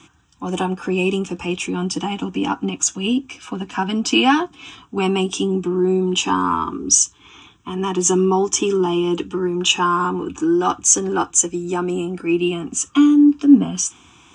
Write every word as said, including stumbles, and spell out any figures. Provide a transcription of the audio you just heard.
or that I'm creating for Patreon today. It'll be up next week for the Coven tier. We're making broom charms. And that is a multi-layered broom charm with lots and lots of yummy ingredients and the mess.